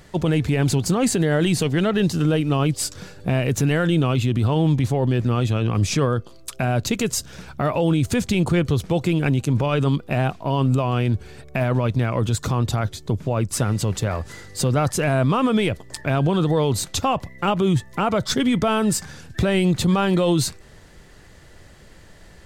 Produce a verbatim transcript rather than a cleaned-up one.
Open eight p.m, so it's nice and early. So if you're not into the late nights, uh, it's an early night. You'll be home before midnight, I'm sure. Uh, tickets are only fifteen quid plus booking, and you can buy them uh, online uh, right now, or just contact the White Sands Hotel. So that's uh, Mamma Mia, uh, one of the world's top Abu, ABBA tribute bands, playing to Mango's